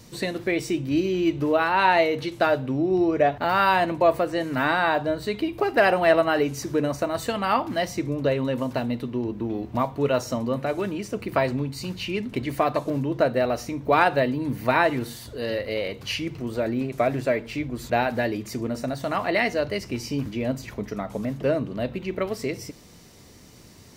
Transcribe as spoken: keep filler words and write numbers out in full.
sendo perseguido, ah, é ditadura, ah, não pode fazer nada, não sei o que, enquadraram ela na Lei de Segurança Nacional, né, segundo aí um levantamento do, do uma apuração do antagonista, o que faz muito sentido, que de fato a conduta dela se enquadra ali em vários é, é, tipos ali, vários artigos da, da Lei de Segurança Nacional. Aliás, eu até esqueci de, antes de continuar comentando, né, pedir para vocês,